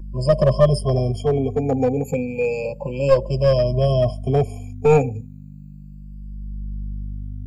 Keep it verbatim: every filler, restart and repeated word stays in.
مذاكرة خالص ولا الشغل اللي كنا بنعمله في الكلية وكده، ده اختلاف تاني.